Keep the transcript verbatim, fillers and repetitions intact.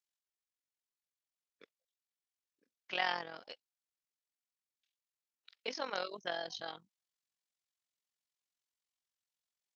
Claro, e eso me gusta de allá.